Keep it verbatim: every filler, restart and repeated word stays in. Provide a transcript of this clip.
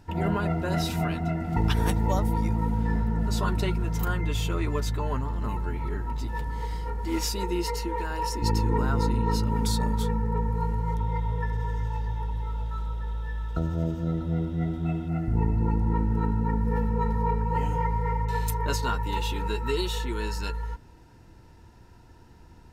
You're my best friend. I love you. That's why I'm taking the time to show you what's going on over here. Do you, do you see these two guys, these two lousy so-and-sos? Yeah. That's not the issue. The, the issue is that